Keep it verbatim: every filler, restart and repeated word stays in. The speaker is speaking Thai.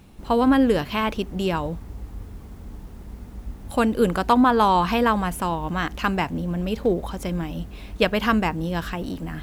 เพราะว่ามันเหลือแค่อาทิตย์เดียวคนอื่นก็ต้องมารอให้เรามาซ้อมอะทำแบบนี้มันไม่ถูกเข้าใจไหมอย่าไปทำแบบนี้กับใครอีกนะ